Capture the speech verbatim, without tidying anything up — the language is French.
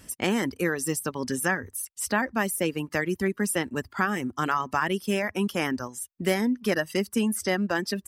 and irresistible desserts. Start by saving thirty-three percent with Prime on all body care and candles. Then get a fifteen stem bunch of